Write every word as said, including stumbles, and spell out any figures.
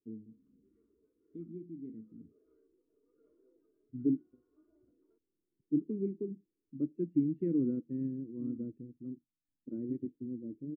एक ये चीज़ें रहती हैं। बिल्कुल बिल्कुल बिल्कुल बच्चे सिंसियर हो जाते हैं वहाँ जाके मतलब प्राइवेट स्कूल में जाके